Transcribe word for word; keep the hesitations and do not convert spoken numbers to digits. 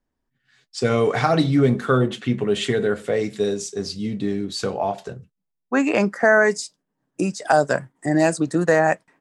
So how do you encourage people to share their faith as, as you do so often? We encourage each other. And as we do that,